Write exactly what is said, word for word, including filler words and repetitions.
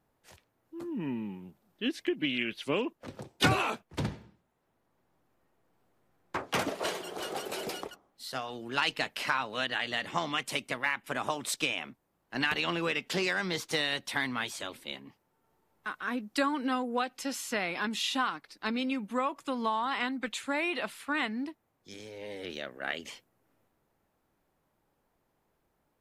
Hmm, this could be useful. Ah! So, like a coward, I let Homer take the rap for the whole scam. And now the only way to clear him is to turn myself in. I, I don't know what to say. I'm shocked. I mean, you broke the law and betrayed a friend. Yeah, you're right.